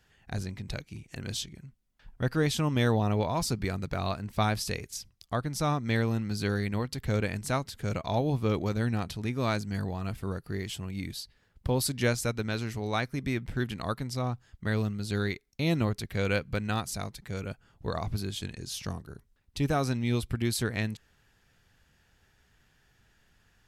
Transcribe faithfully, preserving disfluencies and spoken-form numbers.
as in Kentucky and Michigan. Recreational marijuana will also be on the ballot in five states. Arkansas, Maryland, Missouri, North Dakota, and South Dakota all will vote whether or not to legalize marijuana for recreational use. Polls suggest that the measures will likely be approved in Arkansas, Maryland, Missouri, and North Dakota, but not South Dakota, where opposition is stronger. two thousand Mules producer and